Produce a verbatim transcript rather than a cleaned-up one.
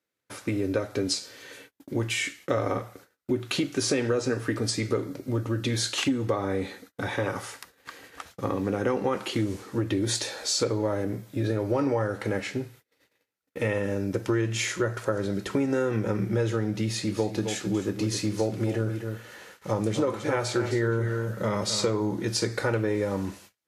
the inductance, which uh, would keep the same resonant frequency but would reduce Q by a half. Um, and I don't want Q reduced, so I'm using a one-wire connection, and the bridge rectifier is in between them. I'm measuring D C voltage with a D C voltmeter. Um, there's no capacitor here, uh, so it's a kind of a um,